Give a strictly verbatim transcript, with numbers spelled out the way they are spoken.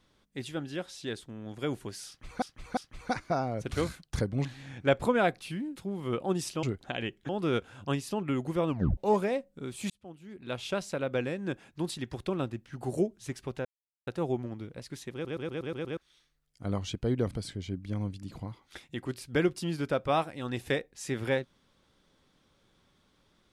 Et tu vas me dire si elles sont vraies ou fausses. Ça te chauffe ? Très bon. La première actu trouve en Islande. Je. Allez, en Islande, le gouvernement aurait euh, suspendu la chasse à la baleine, dont il est pourtant l'un des plus gros exportateurs au monde. Est-ce que c'est vrai, vrai, vrai, vrai, vrai, vrai ? Alors, j'ai pas eu l'info parce que j'ai bien envie d'y croire. Écoute, bel optimisme de ta part, et en effet, c'est vrai.